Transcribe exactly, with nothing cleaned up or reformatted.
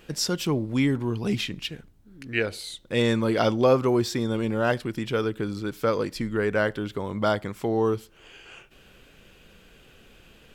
it's such a weird relationship. Yes. And like I loved always seeing them interact with each other because it felt like two great actors going back and forth.